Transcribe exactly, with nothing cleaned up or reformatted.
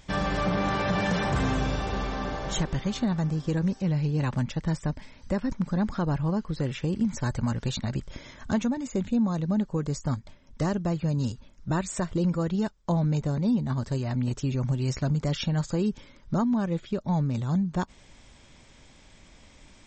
شب بخیر شنونده گرامی، الهه روانشاد هستم. دعوت میکنم خبرها و گزارش‌های این ساعت ما رو بشنوید. انجمن صنفی معلمان کردستان در بیانیه بر سهل‌انگاری عامدانه نهادهای امنیتی جمهوری اسلامی در شناسایی و معرفی عاملان و